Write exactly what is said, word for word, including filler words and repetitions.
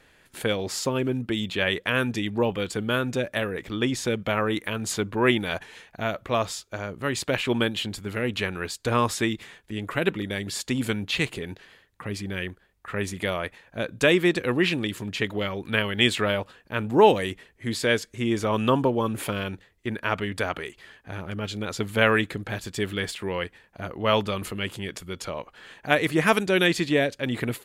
Phil, Simon, B J, Andy, Robert, Amanda, Eric, Lisa, Barry and Sabrina. Uh, plus, a uh, very special mention to the very generous Darcy, the incredibly named Stephen Chicken, crazy name, crazy guy, uh, David, originally from Chigwell, now in Israel, and Roy, who says he is our number one fan in Abu Dhabi. Uh, I imagine that's a very competitive list, Roy. Uh, well done for making it to the top. Uh, if you haven't donated yet and you can afford